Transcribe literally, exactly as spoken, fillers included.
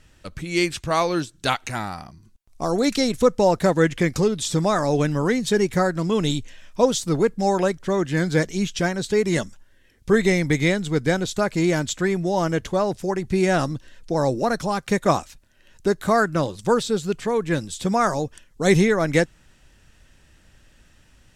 P H Prowlers dot com. Our Week eight football coverage concludes tomorrow when Marine City Cardinal Mooney hosts the Whitmore Lake Trojans at East China Stadium. Pregame begins with Dennis Stuckey on Stream one at twelve forty p.m. for a one o'clock kickoff. The Cardinals versus the Trojans tomorrow right here on Get